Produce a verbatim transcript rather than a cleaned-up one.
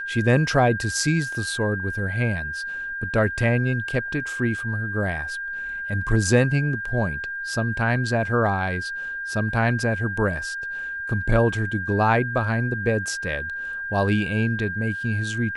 She then tried to seize the sword with her hands, but D'Artagnan kept it free from her grasp, and presenting the point, sometimes at her eyes, sometimes at her breast, compelled her to glide behind the bedstead, while he aimed at making his retreat